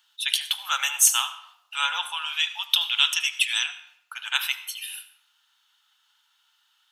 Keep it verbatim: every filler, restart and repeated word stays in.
Ce qu'il trouve à Mensa peut alors relever autant de l'intellectuel que de l'affectif.